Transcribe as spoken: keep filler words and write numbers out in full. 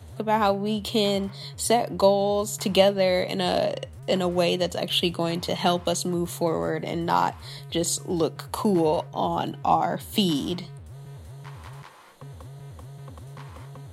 about how we can set goals together in a in a way that's actually going to help us move forward and not just look cool on our feed.